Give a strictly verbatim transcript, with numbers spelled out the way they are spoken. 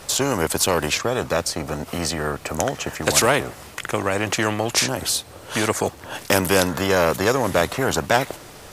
assume if it's already shredded, that's even easier to mulch if you want to. That's right. Go right into your mulch. Nice. Beautiful. And then the uh, the other one back here is a back